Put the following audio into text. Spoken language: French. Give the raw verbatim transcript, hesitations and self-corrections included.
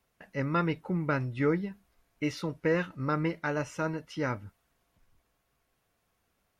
Sa mère est Mamé Coumban Dioye et son père Mamé Alassane Thiaw.